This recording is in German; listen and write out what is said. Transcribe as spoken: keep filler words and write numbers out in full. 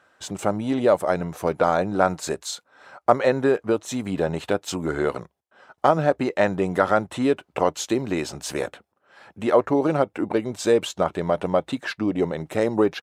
dessen Familie auf einem feudalen Landsitz. Am Ende wird sie wieder nicht dazugehören. Unhappy Ending garantiert, trotzdem lesenswert. Die Autorin hat übrigens selbst nach dem Mathematikstudium in Cambridge